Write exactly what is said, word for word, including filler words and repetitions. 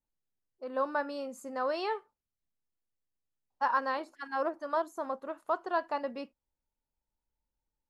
اللي هم مين؟ سيناوية؟ لا انا عشت، انا رحت مرسى مطروح فترة كانوا بي